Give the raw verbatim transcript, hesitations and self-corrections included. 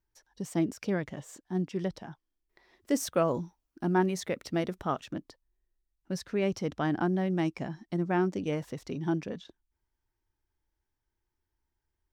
to Saints Kyriakos and Julita. This scroll, a manuscript made of parchment, was created by an unknown maker in around the year fifteen hundred.